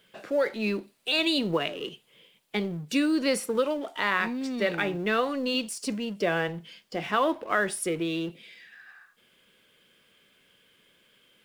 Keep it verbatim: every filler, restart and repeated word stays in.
support you anyway and do this little act mm. that I know needs to be done to help our city.